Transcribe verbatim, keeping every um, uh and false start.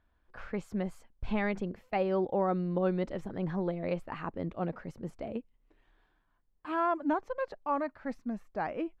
Christmas parenting fail or a moment of something hilarious that happened on a Christmas day? Um, not so much on a Christmas day,